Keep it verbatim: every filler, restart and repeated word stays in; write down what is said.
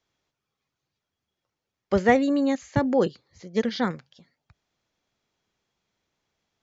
Позови меня с собой, содержанки.